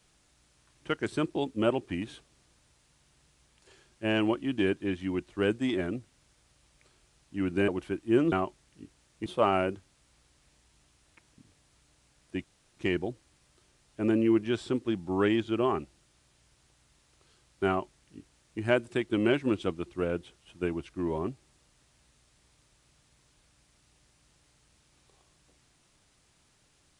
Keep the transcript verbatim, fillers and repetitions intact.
took a simple metal piece, and what you did is you would thread the end. You would then it would fit in and out inside the cable, and then you would just simply braze it on. Now, you had to take the measurements of the threads so they would screw on.